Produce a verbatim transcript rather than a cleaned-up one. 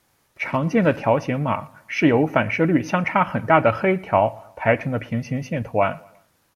常见的条形码是由反射率相差很大的黑条排成的平行线图案。